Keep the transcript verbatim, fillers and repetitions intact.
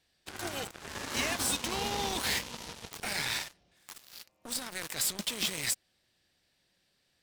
Je vzduch! Uzávierka súťaže je